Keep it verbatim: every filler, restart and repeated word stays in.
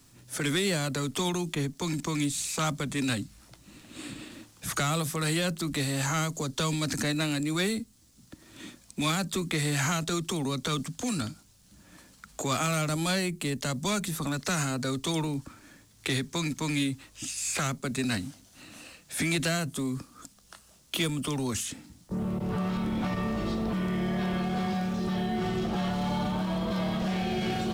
Verwea dau toru ke pungi pungi sapati nai. Whakaala wharahia tu ke he hā kua tau matakainanga niwei. Mua atu ke he hā tau toru a tau tupuna. Kua arara mai ke tāpua ki whakanataha dau toru ke he pungi pungi sapati nai. Whingita atu kia matoru osi.